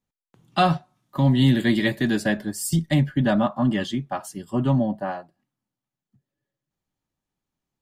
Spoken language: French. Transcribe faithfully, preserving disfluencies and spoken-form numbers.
Ah! combien il regrettait de s'être si imprudemment engagé par ces rodomontades.